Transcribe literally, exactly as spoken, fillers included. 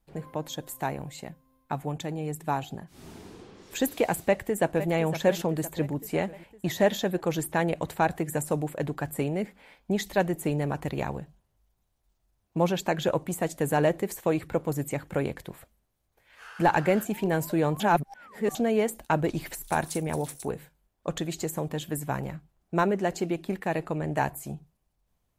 potrzeb stają się, a włączenie jest ważne. Wszystkie aspekty zapewniają szerszą dystrybucję i szersze wykorzystanie otwartych zasobów edukacyjnych niż tradycyjne materiały. Możesz także opisać te zalety w swoich propozycjach projektów. Dla agencji finansujących ważne jest, aby ich wsparcie miało wpływ. Oczywiście są też wyzwania. Mamy dla Ciebie kilka rekomendacji.